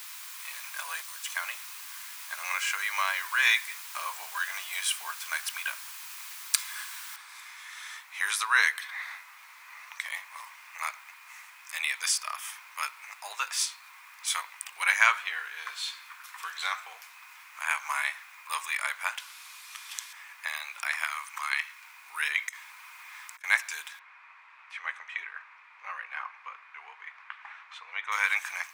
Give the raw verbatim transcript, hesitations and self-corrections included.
in L A and Orange County, and I'm going to show you my rig of what we're going to use for tonight's meetup. Here's the rig. Okay, well, not any of this stuff, but all this. So, what I have here is, for example, I have my lovely iPad, and I have my rig connected to my computer. Not right now, but it will be. So let me go ahead and connect